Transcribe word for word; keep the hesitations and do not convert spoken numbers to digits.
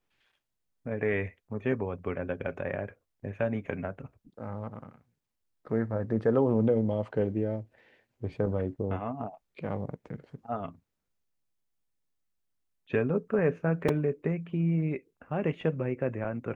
अरे, मुझे बहुत बुरा लगा था यार, ऐसा नहीं करना था। हाँ, कोई बात नहीं, चलो उन्होंने माफ कर दिया ऋषभ भाई को। हाँ। क्या बात है फिर। हाँ, चलो तो ऐसा कर लेते कि हाँ, ऋषभ भाई का ध्यान तो